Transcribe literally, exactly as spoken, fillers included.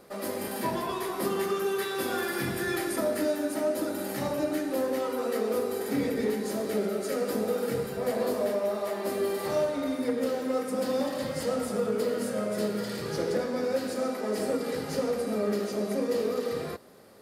Satır satır, çatır çatır, çatır çatır.